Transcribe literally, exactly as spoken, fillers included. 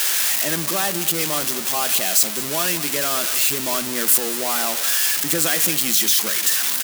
And I'm glad he came onto the podcast. I've been wanting to get on him on here for a while because I think he's just great.